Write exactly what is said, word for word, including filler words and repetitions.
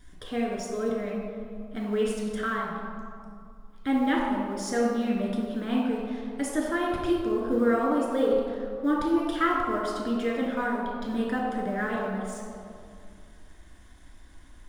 careless loitering, and waste of time. And nothing was so near making him angry as to find people who were always late wanting a cab horse to be driven hard to make up for their idleness.